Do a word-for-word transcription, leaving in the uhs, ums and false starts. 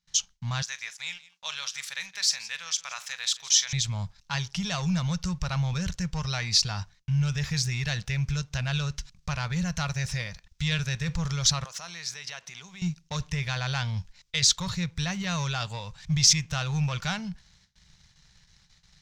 Más de diez mil, o los diferentes senderos para hacer excursionismo. Alquila una moto para moverte por la isla. No dejes de ir al templo Tanalot para ver atardecer. Piérdete por los arrozales de Yatilubi o Tegalalán. Escoge playa o lago. Visita algún volcán.